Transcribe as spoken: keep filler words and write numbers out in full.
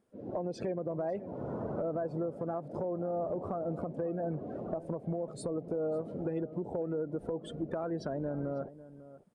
Ander schema dan wij. Uh, wij zullen vanavond gewoon uh, ook gaan, gaan trainen en ja, vanaf morgen zal het uh, de hele ploeg gewoon de, de focus op Italië zijn. En, uh,